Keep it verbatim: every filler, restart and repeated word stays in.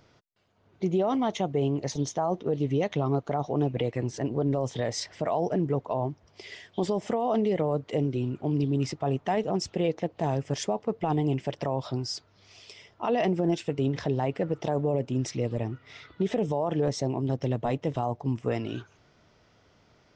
Die D A in Matjhabeng is ontsteld oor die weeklange kragonderbrekings in Oendalsrus, veral in blok A. Ons wil vra in die raad indien om die munisipaliteit aanspreeklik te hou vir swak beplanning en vertragings. Alle inwoners verdien gelyke betroubare dienslewering, nie verwaarlosing omdat hulle buite welkom woon nie.